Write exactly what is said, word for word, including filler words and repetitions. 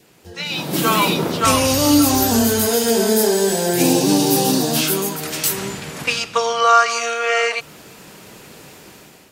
People, are you ready?